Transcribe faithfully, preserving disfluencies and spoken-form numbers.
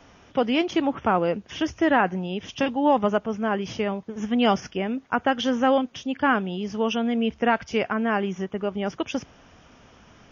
Podjęciem uchwały wszyscy radni szczegółowo zapoznali się z wnioskiem, a także z załącznikami złożonymi w trakcie analizy tego wniosku przez